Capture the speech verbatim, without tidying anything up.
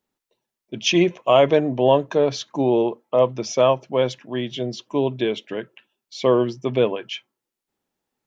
The Chief Ivan Blunka School of the Southwest Region School District serves the village.